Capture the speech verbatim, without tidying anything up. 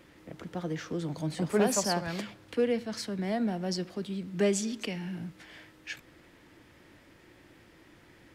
La plupart des choses en grande surface, on peut les faire soi-même. On peut les faire soi-même à base de produits basiques.